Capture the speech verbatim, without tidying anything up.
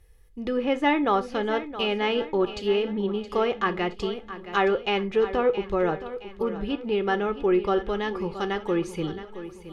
দুহেজাৰ ন চনত এন আই অ' টিয়ে মিনিকয় আগাটি আৰু এণ্ড্ৰটৰ ওপৰত উদ্ভিদ নিৰ্মাণৰ পৰিকল্পনা ঘোষণা কৰিছিল।